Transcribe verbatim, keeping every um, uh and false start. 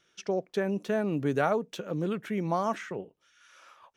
stroke ten ten without a military marshal,